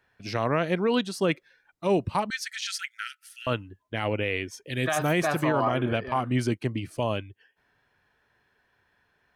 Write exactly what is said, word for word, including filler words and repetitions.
genre, and really just like, oh, pop music is just like not fun nowadays, and it's that's, nice that's to be reminded it, that yeah. pop music can be fun.